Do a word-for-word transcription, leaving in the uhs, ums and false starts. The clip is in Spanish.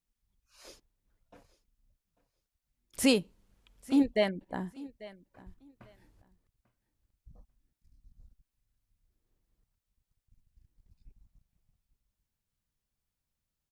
Sí, intenta.